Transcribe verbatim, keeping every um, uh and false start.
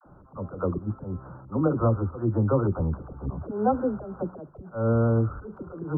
pedagogicznej numer dwa w Rzeszowie. Dzień dobry, pani Katarzyno. Dzień dobry, witam serdecznie. E, wszyscy sobie